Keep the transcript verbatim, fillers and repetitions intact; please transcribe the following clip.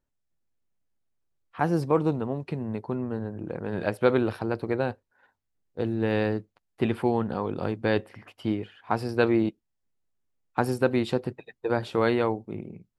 حاسس برضو ان ممكن يكون من ال... من الاسباب اللي خلته كده التليفون او الايباد الكتير. حاسس ده بي... حاسس ده بيشتت الانتباه شوية